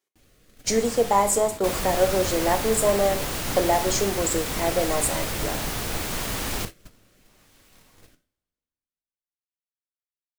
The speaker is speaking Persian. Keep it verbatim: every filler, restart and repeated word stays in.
جوری که بعضی از دخترها رژ لب میزنن تا لبشون بزرگتر به نظر بیاد.